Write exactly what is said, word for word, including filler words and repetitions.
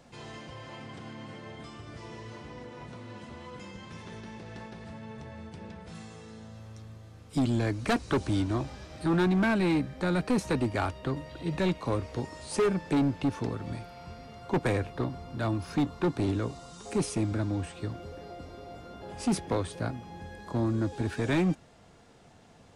Il gattopino è un animale dalla testa di gatto e dal corpo serpentiforme, coperto da un fitto pelo che sembra muschio. Si sposta con preferenza